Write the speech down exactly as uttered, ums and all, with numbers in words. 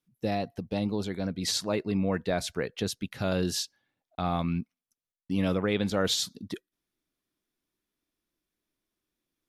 that the Bengals are going to be slightly more desperate just because, um, you know, the Ravens are